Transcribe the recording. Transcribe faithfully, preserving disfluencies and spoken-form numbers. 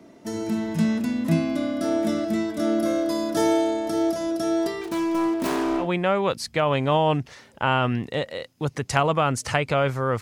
We know what's going on um, with the Taliban's takeover of